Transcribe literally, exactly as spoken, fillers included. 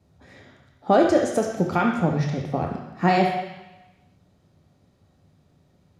Heute ist das Programm vorgestellt worden. H F